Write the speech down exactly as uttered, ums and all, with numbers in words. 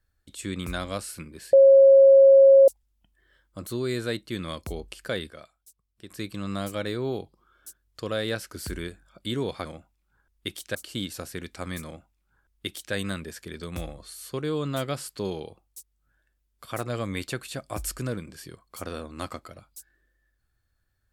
中に流すんです。まあ、造影剤っていうのはこう機械が血液の流れを捉えやすくする色を液体させるための液体なんですけれども、それを流すと体がめちゃくちゃ熱くなるんですよ、体の中から。